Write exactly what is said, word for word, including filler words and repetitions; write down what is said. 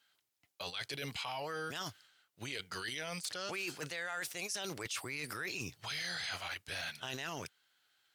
elected in power. Yeah. We agree on stuff. We There are things on which we agree. Where have I been? I know.